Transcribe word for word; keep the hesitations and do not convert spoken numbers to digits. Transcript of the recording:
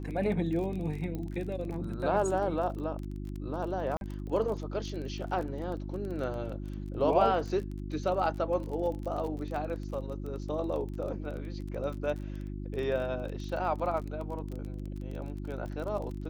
تمانية مليون وكده ولا مدة لا ثلاث لا سنين لا لا لا لا يا عم، وبرضه ما تفكرش ان الشقه ان هي هتكون آه، اللي هو واو. بقى ست سبع تمن اوض بقى ومش عارف صاله صاله وبتاع مفيش الكلام ده. هي الشقه عباره عن ده برضه، يعني هي ممكن اخرها اوضتين